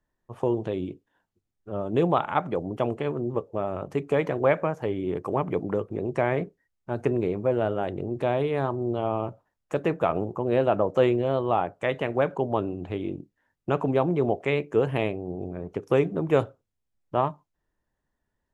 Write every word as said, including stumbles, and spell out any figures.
Phương thì uh, nếu mà áp dụng trong cái lĩnh vực mà thiết kế trang web á, thì cũng áp dụng được những cái uh, kinh nghiệm với là là những cái um, uh, cách tiếp cận. Có nghĩa là đầu tiên á, là cái trang web của mình thì nó cũng giống như một cái cửa hàng trực tuyến, đúng chưa? Đó,